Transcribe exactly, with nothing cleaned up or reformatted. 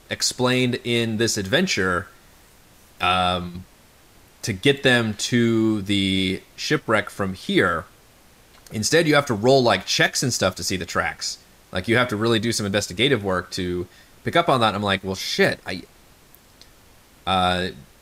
explained in this adventure, um, to get them to the shipwreck from here, instead you have to roll like checks and stuff to see the tracks. Like you have to really do some investigative work to pick up on that. And I'm like, well, shit, I, uh,